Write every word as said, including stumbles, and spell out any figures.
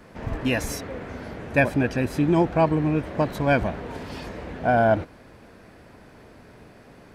Yes, definitely. I see no problem with it whatsoever. Uh,